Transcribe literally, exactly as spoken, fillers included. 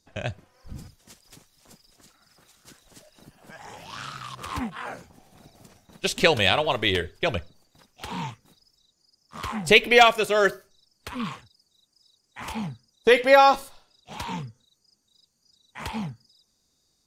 Just kill me. I don't want to be here. Kill me. Take me off this earth. Take me off.